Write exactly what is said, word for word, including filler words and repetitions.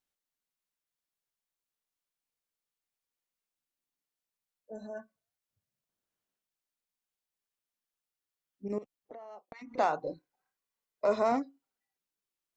Aham. No, pra, pra entrada. Aham.